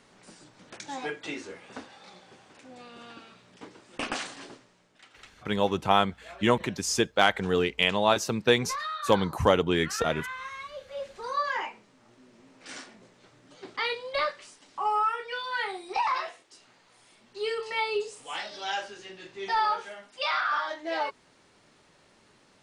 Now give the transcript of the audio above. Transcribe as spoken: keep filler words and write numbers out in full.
Strip teaser. Putting all the time, you don't get to sit back and really analyze some things, so I'm incredibly excited. Before. And next on your left, you may see wine glasses in the dishwasher.